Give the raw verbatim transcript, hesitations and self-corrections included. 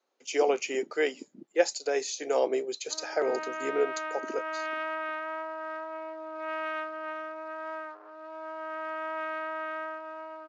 Geology agree. Yesterday's tsunami was just a herald of the imminent apocalypse.